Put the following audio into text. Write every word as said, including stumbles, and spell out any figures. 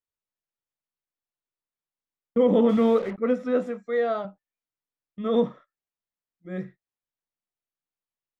No, no, con esto ya se fue a... No, me...